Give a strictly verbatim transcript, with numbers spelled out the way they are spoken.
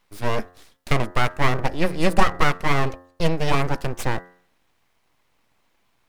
the kind of background, but you've, you've got background in the Anglican Church.